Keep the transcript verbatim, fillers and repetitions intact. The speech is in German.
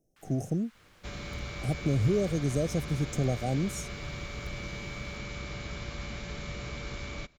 Kuchen hat eine höhere gesellschaftliche Toleranz